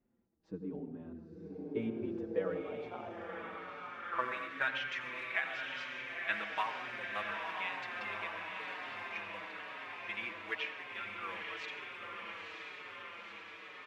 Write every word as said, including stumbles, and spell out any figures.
said the old man. "Aid me to bury my child." Carlini fetched two casks, and the following lover began to dig at the huge mountain, beneath which the young girl was to be.